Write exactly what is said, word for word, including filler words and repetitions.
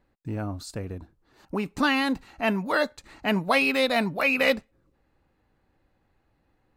The owl stated. "We've planned and worked and waited and waited."